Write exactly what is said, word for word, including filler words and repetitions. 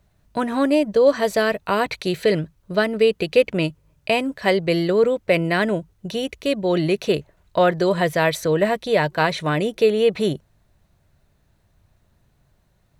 उन्होंने दो हजार आठ की फिल्म वन वे टिकट में एन खलबिल्लोरु पेन्नानु गीत के बोल लिखे और दो हजार सोलह की आकाशवाणी के लिए भी।